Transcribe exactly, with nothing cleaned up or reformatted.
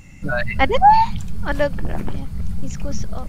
Ada deh underground ya. Diskus of